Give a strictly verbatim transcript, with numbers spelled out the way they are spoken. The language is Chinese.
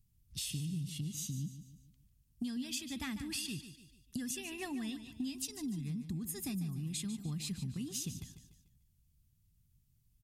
学院学习。纽约是个大都市，有些人认为年轻的女人独自在纽约生活是很危险的。